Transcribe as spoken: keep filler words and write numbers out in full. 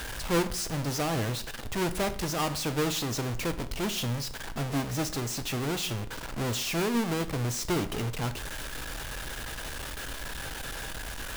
hopes, and desires to affect his observations and interpretations of the existing situation, will surely make a mistake in calculation.